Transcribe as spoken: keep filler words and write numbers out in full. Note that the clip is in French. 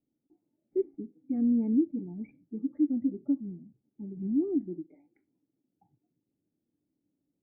Ceci permit à Michel-Ange de représenter le corps humain dans le moindre détail.